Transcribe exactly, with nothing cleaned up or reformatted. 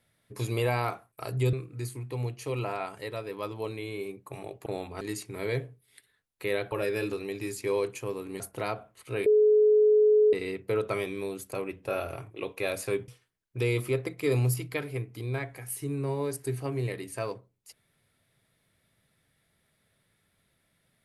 Pues mira, ah, yo disfruto mucho la era de Bad Bunny como, como más diecinueve, que era por ahí del dos mil dieciocho, dos mil trap, reggae, eh, pero también me gusta ahorita lo que hace hoy. De, fíjate que de música argentina casi no estoy familiarizado.